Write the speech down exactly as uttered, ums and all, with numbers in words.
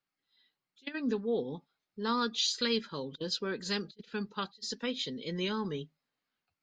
During the war, large slaveholders were exempted from participation in the army.